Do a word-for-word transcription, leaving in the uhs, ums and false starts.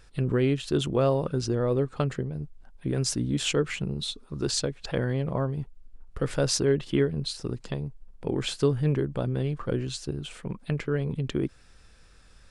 enraged as well as their other countrymen against the usurpations of the sectarian army, professed their adherence to the king, but were still hindered by many prejudices from entering into a